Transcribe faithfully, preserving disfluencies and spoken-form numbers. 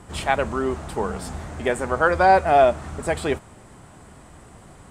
Chateaubrou Tours. You guys ever heard of that? Uh, it's actually a